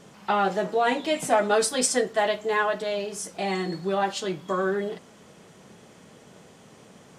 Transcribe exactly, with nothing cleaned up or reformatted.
Uh, the blankets are mostly synthetic nowadays, and will actually burn